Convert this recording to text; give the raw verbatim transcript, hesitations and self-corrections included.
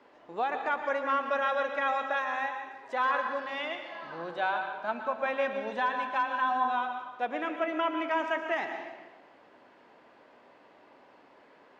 वर्ग का परिमाप बराबर क्या होता है, चार गुने भुजा। तो हमको पहले भुजा निकालना होगा, तभी हम परिमाप निकाल सकते हैं।